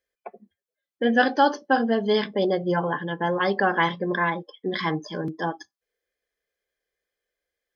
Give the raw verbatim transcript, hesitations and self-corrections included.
Myfyrdod byrfyfyr beunyddiol ar nofelau gorau'r Gymraeg yn nhrefn teilyngdod.